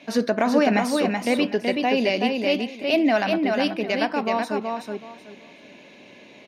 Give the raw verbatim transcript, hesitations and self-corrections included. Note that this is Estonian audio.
kasutab rahu ja mässu, rebitud detaile ja litreid, enneolematuid lõikeid ja väga vaasoid.